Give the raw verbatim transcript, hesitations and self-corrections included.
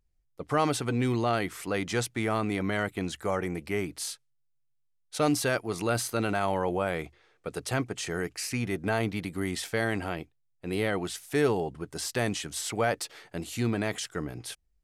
The promise of a new life lay just beyond the Americans guarding the gates. Sunset was less than an hour away, but the temperature exceeded ninety degrees Fahrenheit, and the air was filled with the stench of sweat and human excrement.